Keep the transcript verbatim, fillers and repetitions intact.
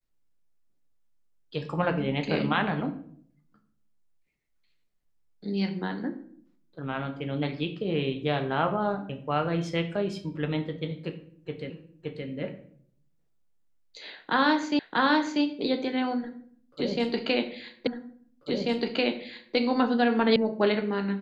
que es como la que tiene tu Ok. hermana, ¿no? Mi hermana. Tu hermana tiene una L G que ella lava, enjuaga y seca y simplemente tienes que, que, ten- que tender. Ah, sí, ah, sí, ella tiene una. Por Yo eso, siento es que, por yo eso. siento es que tengo más de una hermana, y como cuál hermana.